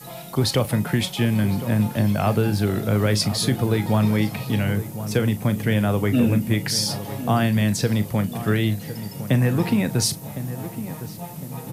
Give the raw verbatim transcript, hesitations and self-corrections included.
Gustav and Christian and, and, and others are, are racing Super League one week, you know, seventy point three another week, mm. Olympics, Ironman seventy point three, and they're looking at this.